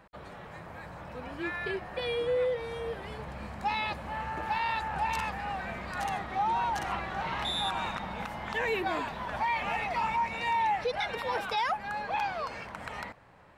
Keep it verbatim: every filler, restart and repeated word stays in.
There you go. Shouldn't that be forced down?